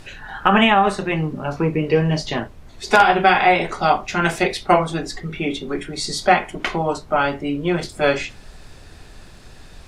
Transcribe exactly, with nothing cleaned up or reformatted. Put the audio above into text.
How many hours have been have we been doing this, Jen? We started about eight o'clock trying to fix problems with this computer, which we suspect were caused by the newest version.